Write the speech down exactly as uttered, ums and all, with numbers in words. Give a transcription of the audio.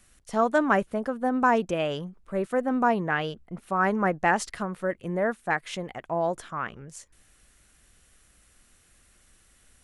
Tell them I think of them by day, pray for them by night, and find my best comfort in their affection at all times.